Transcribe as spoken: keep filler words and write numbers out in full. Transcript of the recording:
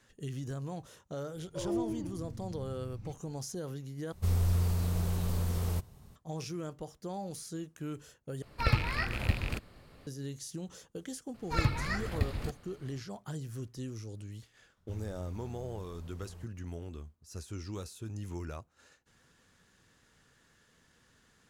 Évidemment. Euh, j'avais envie de vous entendre, euh, pour commencer, Hervé Guigard. Enjeu important, on sait que euh, y a des élections. Euh, qu'est-ce qu'on pourrait dire euh, pour que les gens aillent voter aujourd'hui ? On est à un moment euh, de bascule du monde. Ça se joue à ce niveau-là.